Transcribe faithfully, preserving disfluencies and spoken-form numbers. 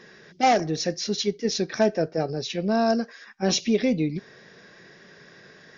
Parle de cette société secrète internationale inspirée du livre.